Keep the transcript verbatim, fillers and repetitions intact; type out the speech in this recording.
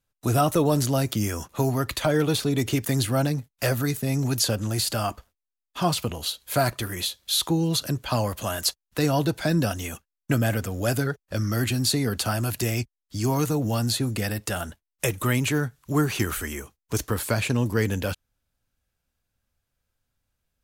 Without the ones like you, who work tirelessly to keep things running, everything would suddenly stop. Hospitals, factories, schools, and power plants, they all depend on you. No matter the weather, emergency, or time of day, you're the ones who get it done. At Grainger, we're here for you with professional-grade industrial